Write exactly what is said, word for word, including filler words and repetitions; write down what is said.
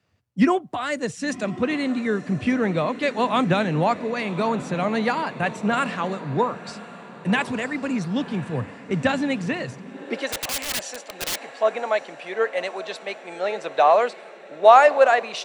You don't buy the system, put it into your computer and go, okay, well, I'm done, and walk away and go and sit on a yacht. That's not how it works. And that's what everybody's looking for. It doesn't exist. Because if I had a system that I could plug into my computer and it would just make me millions of dollars, why would I be